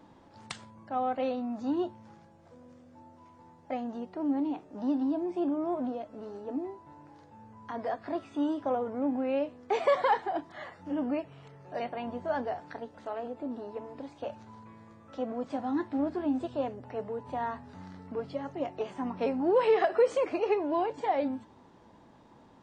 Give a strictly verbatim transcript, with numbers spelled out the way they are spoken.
Kalau Renji, Renji itu gimana ya? Dia diem sih dulu, dia diem, agak kerik sih kalau dulu gue. Dulu gue lihat Renji tuh agak kerik soalnya dia tuh diem terus kayak kayak bocah banget dulu tuh Renji kayak kayak bocah bocah apa ya? Ya sama kayak gue ya, aku sih kayak bocah.